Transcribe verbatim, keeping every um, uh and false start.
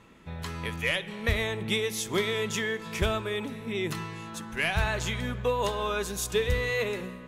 If that man gets wind you're coming, he'll surprise you boys instead.